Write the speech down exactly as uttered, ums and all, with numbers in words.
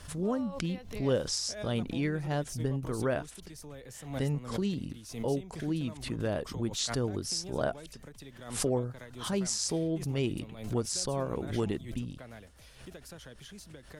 one deep bliss thine ear hath been bereft, then cleave, O cleave to that which still is left. For high-souled maid, what sorrow would it be?